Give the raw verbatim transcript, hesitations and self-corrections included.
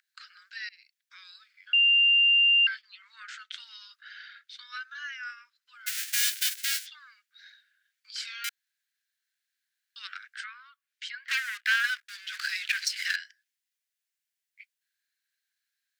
可能被俄语。但是你如果是做送外卖呀，或者是送，你其实做了，只要平台有单，我们就可以挣钱。